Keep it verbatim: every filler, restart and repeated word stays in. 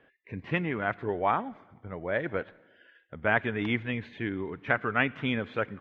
continue after a while. I've been away, but back in the evenings to chapter nineteen of Second